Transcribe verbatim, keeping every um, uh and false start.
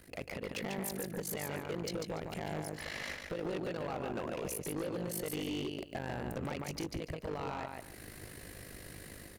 I could have transferred the sound into a podcast, but it would have been a lot of noise. They live in the city, um, the mics do pick up a lot.